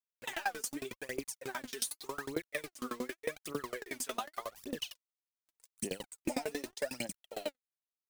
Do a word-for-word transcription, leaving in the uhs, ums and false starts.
I have as many baits, and I just threw it and threw it and threw it until I caught a fish. Yeah. When I did tournament uh,